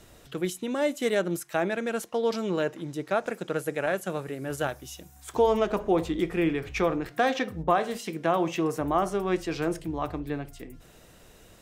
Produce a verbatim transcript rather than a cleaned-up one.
что вы снимаете, рядом с камерами расположен эл и ди-индикатор, который загорается во время записи. Сколы на капоте и крыльях черных тачек Баззи всегда учил замазывать женским лаком для ногтей.